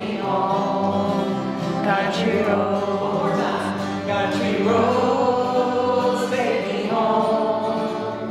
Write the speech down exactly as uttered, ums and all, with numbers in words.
Country roads, country roads.